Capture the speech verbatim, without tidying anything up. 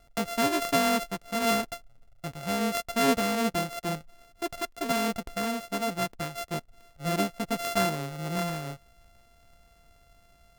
The solar flowers were cut up and hemmed, turned on and dusted, or tucked around a tiny silver work basket, ready for the spelling on the morrow.